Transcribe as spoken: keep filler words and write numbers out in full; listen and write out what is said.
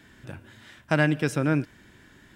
하나님께서는